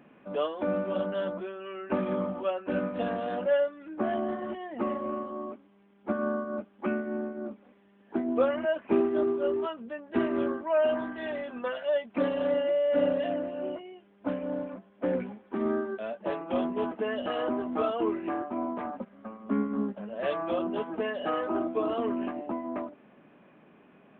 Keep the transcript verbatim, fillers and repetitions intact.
Don't wanna believe what I'm telling me, but I think that someone's been doing wrong in my day. I ain't gonna stand for it, and I ain't gonna stand for it.